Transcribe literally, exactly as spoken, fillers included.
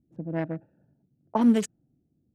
or whatever on this